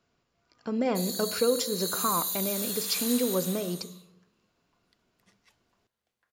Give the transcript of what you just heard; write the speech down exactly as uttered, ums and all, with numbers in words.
A man approached the car and an exchange was made.